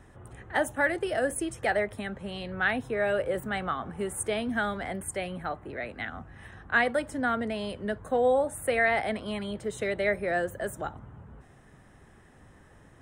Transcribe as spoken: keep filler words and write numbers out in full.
As part of the O C Together campaign, my hero is my mom, who's staying home and staying healthy right now. I'd like to nominate Nicole, Sarah, and Annie to share their heroes as well.